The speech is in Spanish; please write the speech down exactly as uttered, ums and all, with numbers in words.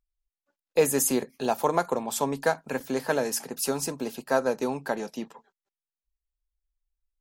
Es decir, la forma cromosómica refleja la descripción simplificada de un cariotipo.